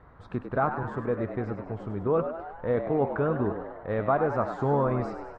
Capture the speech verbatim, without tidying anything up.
os que tratam sobre a defesa do consumidor, é, colocando é, várias ações,